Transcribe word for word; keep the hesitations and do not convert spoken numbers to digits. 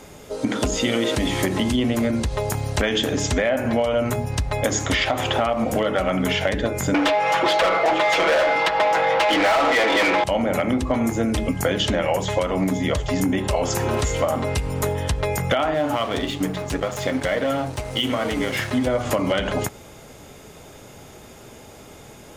interessiere ich mich für diejenigen, welche es werden wollen, es geschafft haben oder daran gescheitert sind, Fußballprofi zu werden. Die Namen, die an ihren Traum herangekommen sind und welchen Herausforderungen sie auf diesem Weg ausgesetzt waren. Daher habe ich mit Sebastian Geider, ehemaliger Spieler von Waldhof